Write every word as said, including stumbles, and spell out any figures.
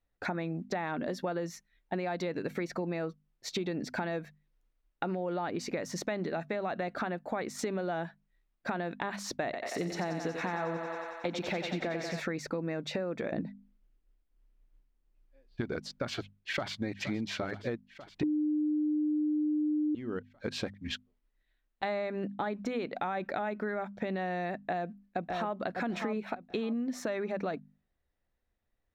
coming down, as well as, and the idea that the free school meal students kind of are more likely to get suspended. I feel like they're kind of quite similar kind of aspects in terms of how education goes for free school meal children. So that's that's a fascinating insight. Ed, you were at secondary school. Um, I did. I I grew up in a a, a pub, a country inn. So we had like